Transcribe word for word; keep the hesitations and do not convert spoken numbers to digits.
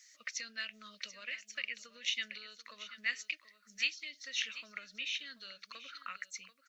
акціонерного товариства із залученням додаткових внесків здійснюється шляхом розміщення додаткових акцій.